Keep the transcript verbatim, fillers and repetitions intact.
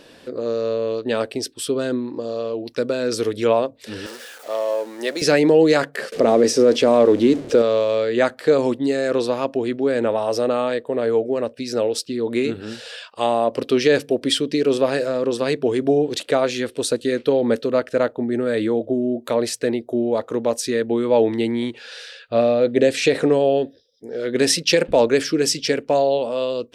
nějakým způsobem u tebe zrodila. Mm-hmm. Mě by zajímalo, jak právě se začala rodit, jak hodně rozvaha pohybu je navázaná jako na jogu a na tvý znalosti jogy. Mm-hmm. A protože v popisu té rozvahy, rozvahy pohybu říkáš, že v podstatě je to metoda, která kombinuje jogu, kalisteniku, akrobacie, bojová umění, kde všechno, kde si čerpal, kde všude si čerpal